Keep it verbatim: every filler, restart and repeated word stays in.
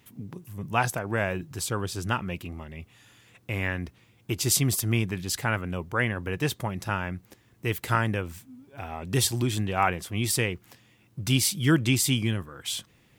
last I read, the service is not making money. And it just seems to me that it's kind of a no-brainer. But at this point in time, they've kind of uh, disillusioned the audience. When you say D C, your D C universe,